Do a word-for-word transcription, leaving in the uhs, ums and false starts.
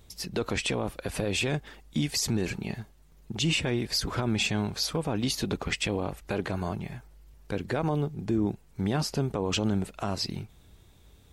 do kościoła w Efezie i w Smyrnie. Dzisiaj wsłuchamy się w słowa listu do kościoła w Pergamonie. Pergamon był miastem położonym w Azji.